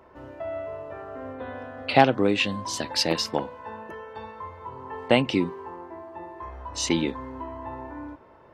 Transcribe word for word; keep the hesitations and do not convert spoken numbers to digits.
Calibration successful. Thank you. See you.